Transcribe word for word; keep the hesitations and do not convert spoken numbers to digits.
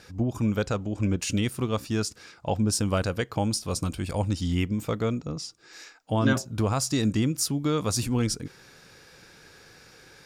Buchen, Wetterbuchen mit Schnee fotografierst, auch ein bisschen weiter wegkommst, was natürlich auch nicht jedem vergönnt ist. Und ja. du hast dir in dem Zuge, was ich übrigens